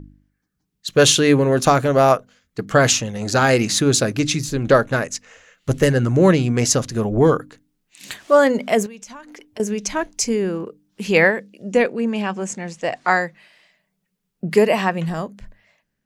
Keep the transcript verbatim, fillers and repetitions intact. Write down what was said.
especially when we're talking about depression, anxiety, suicide, get you through some dark nights. But then in the morning, you may still have to go to work. Well, and as we talk, as we talk to here, there, we may have listeners that are good at having hope.